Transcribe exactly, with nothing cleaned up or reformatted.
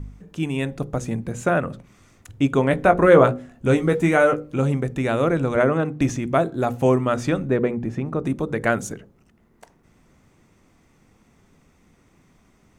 quinientos pacientes sanos. Y con esta prueba, los, investigador, los investigadores lograron anticipar la formación de veinticinco tipos de cáncer.